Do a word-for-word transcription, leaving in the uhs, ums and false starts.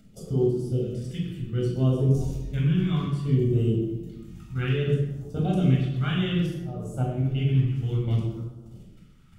schools to distinguish reservoirs. And moving on to the radiators. So as I mentioned, radiators are the same even in fluid model.